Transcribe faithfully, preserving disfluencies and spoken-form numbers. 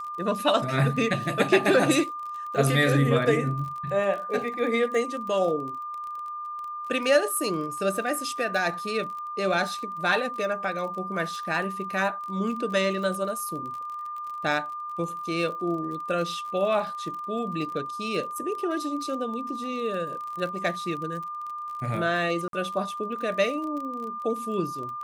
E vamos falar o que, ah. que o Rio, o que, que o Rio, As o que, que o Rio tem, é, o que, que o Rio tem de bom. Primeiro, assim, se você vai se hospedar aqui, eu acho que vale a pena pagar um pouco mais caro e ficar muito bem ali na Zona Sul, tá? Porque o transporte público aqui, se bem que hoje a gente anda muito de, de aplicativo, né? Uhum. Mas o transporte público é bem confuso.